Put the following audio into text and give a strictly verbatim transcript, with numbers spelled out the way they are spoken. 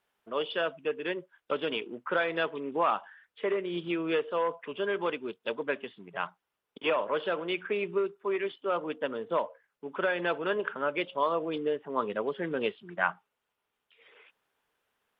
러시아 부대들은 여전히 우크라이나 군과 체르니히우에서 교전을 벌이고 있다고 밝혔습니다. 이어 러시아군이 크이브 포위를 시도하고 있다면서 우크라이나군은 강하게 저항하고 있는 상황이라고 설명했습니다.